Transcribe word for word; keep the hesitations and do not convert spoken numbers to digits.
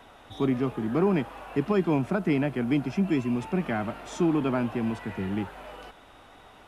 fuori gioco di Barone e poi con Fratena che al venticinquesimo sprecava solo davanti a Moscatelli.